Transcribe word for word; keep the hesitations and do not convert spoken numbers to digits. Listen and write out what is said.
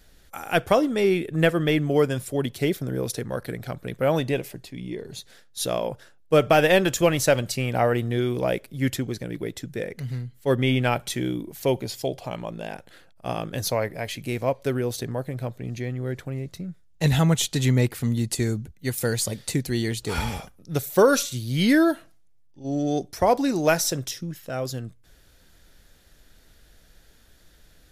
I probably made never made more than forty K from the real estate marketing company, but I only did it for two years. So, but by the end of twenty seventeen, I already knew like YouTube was going to be way too big mm-hmm. for me not to focus full time on that. Um, and so I actually gave up the real estate marketing company in January twenty eighteen. And how much did you make from YouTube your first like two, three years doing it? The first year, probably less than two thousand.